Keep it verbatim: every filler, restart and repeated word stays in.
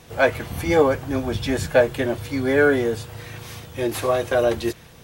I could feel it, and it was just like in a few areas, and so I thought I'd just